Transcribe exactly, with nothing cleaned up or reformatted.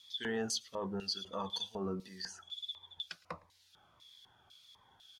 experienced problems with alcohol abuse.